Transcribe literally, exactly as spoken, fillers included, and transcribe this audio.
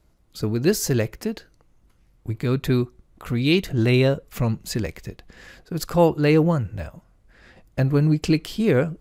So with this selected, we go to create layer from selected. So it's called layer one now. And when we click here,